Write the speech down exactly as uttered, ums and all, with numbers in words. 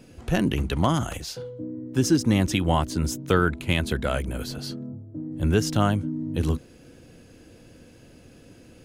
pending demise. This is Nancy Watson's third cancer diagnosis, and this time it looked